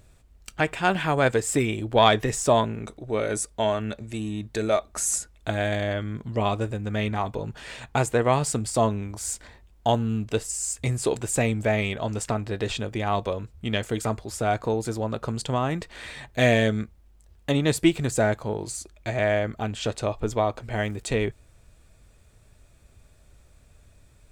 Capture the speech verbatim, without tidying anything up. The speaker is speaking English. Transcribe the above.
I can, however, see why this song was on the deluxe um, rather than the main album, as there are some songs on the in sort of the same vein on the standard edition of the album. You know, for example, Circles is one that comes to mind. Um, and, you know, speaking of Circles um, and Shut Up as well, comparing the two,